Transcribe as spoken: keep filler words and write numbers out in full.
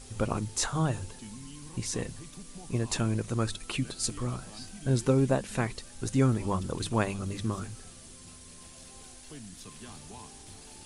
"But I'm tired," he said, in a tone of the most acute surprise, as though that fact was the only one that was weighing on his mind.